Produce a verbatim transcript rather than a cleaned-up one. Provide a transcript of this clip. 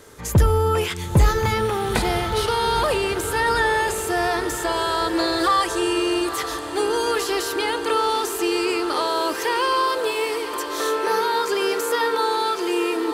Stůj, tam nemůžeš, bojím se lesem sám najít. Můžeš mě prosím ochránit, modlím se, modlím